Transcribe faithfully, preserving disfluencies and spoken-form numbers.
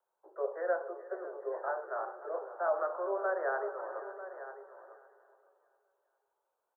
Era sostenuto al nastro da una corona reale d'oro.